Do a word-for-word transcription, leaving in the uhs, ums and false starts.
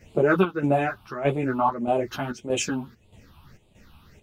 But other than that, driving an automatic transmission,